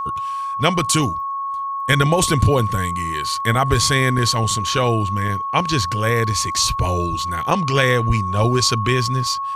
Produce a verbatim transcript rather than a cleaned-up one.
Number two, and the most important thing is, and I've been saying this on some shows, man, I'm just glad it's exposed now. I'm glad we know it's a business.